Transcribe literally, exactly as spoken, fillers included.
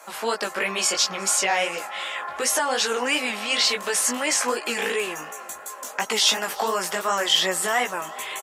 Фото при місячнім сяйві, писала журливі вірші без смислу і рим. А те, що навколо здавалось вже зайвим,